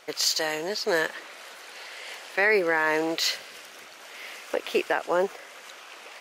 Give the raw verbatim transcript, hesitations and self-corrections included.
It's stone, isn't it? Very round. Might keep that one.